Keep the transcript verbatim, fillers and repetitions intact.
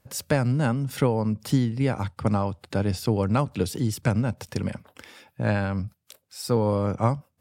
spännen från tidiga Aquanaut där det står Nautilus i spännet till och med. Eh, så ja,